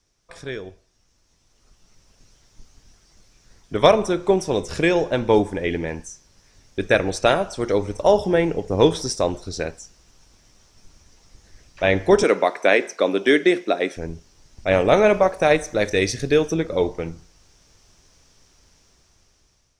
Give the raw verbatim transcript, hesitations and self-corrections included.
Grill. De warmte komt van het grill- en bovenelement. De thermostaat wordt over het algemeen op de hoogste stand gezet. Bij een kortere baktijd kan de deur dicht blijven. Bij een langere baktijd blijft deze gedeeltelijk open.